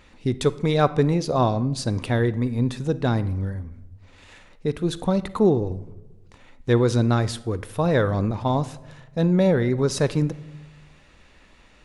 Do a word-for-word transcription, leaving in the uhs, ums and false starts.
He took me up in his arms and carried me into the dining room. It was quite cool. There was a nice wood fire on the hearth, and Mary was setting the